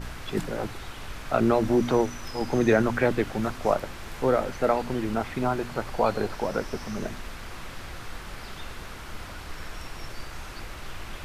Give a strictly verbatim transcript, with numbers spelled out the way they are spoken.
eccetera, hanno avuto, come dire, hanno creato ecco, una squadra. Ora sarà come dire, una finale tra squadra e squadra, secondo me.